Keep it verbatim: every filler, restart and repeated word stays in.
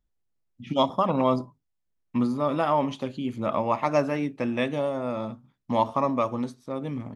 مش مؤخرا هو. بالظبط، لا هو مش تكييف، لا هو حاجة زي التلاجة. مؤخرا بقى كل الناس تستخدمها.